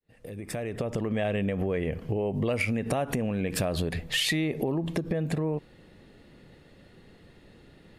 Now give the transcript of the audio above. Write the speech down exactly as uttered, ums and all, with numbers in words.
de care toată lumea are nevoie, o blajinitate în unele cazuri și o luptă pentru